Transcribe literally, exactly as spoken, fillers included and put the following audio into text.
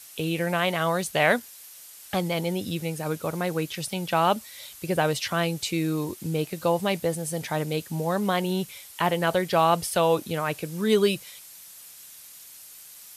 eight or nine hours there. And then in the evenings, I would go to my waitressing job because I was trying to make a go of my business and try to make more money at another job. So, you know, I could really